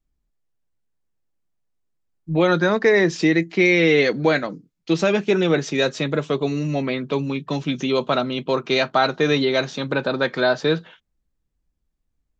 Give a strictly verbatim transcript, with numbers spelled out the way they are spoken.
Bueno, tengo que decir que, bueno, tú sabes que la universidad siempre fue como un momento muy conflictivo para mí porque aparte de llegar siempre tarde a clases,